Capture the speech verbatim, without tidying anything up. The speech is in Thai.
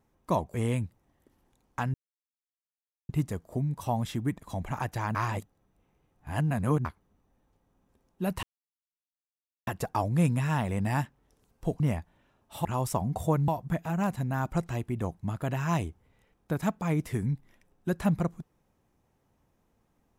ก็เองอันที่จะคุ้มครองชีวิตของพระอาจารย์ได้อันนั้นหนักและอาจจะเอาง่ายๆเลยนะพวกเนี่ยเราสองคนเหาะไปอาราธนาพระไตรปิฎกมาก็ได้แต่ถ้าไปถึงแล้วท่านพระพุทธ